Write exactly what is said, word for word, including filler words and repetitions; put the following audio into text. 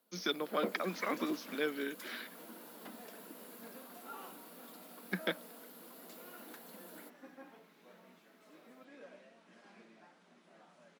Das ist ja nochmal ein ganz anderes Level.